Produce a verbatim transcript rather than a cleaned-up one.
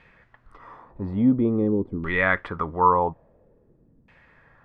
is you being able to react to the world